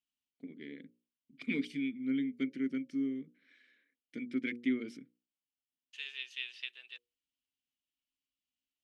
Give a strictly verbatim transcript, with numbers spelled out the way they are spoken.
Como que, como que no le encuentro tanto, tanto atractivo a eso. Sí, sí, sí, sí, te entiendo.